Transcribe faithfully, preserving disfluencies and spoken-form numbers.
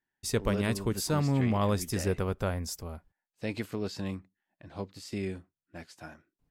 понять хоть самую малость из этого таинства.